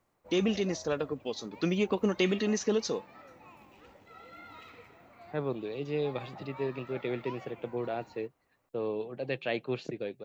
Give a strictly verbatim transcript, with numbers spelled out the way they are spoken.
Table tennis খেলাটা খুব পছন্দ। তুমি কি কখনো টেবিল টেনিস খেলেছো? হ্যাঁ বন্ধু, এই যে ভার্সিটিতে কিন্তু টেবিল টেনিসের একটা বোর্ড আছে, তো ওটাতে ট্রাই করছি কয়েকবার।